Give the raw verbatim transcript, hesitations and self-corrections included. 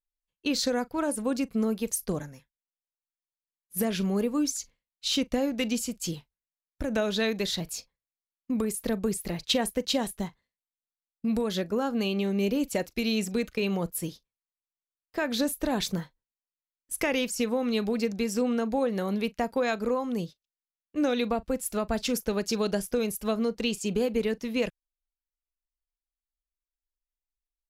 и широко разводит ноги в стороны. Зажмуриваюсь, считаю до десяти. Продолжаю дышать. Быстро, быстро, часто, часто. Боже, главное не умереть от переизбытка эмоций. Как же страшно. Скорее всего, мне будет безумно больно, он ведь такой огромный. Но любопытство почувствовать его достоинство внутри себя берет вверх.